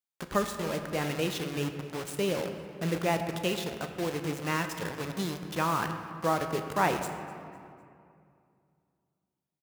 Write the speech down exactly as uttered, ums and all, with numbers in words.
The personal examination made before sale, and the gratification afforded his master when he, John, brought a good price,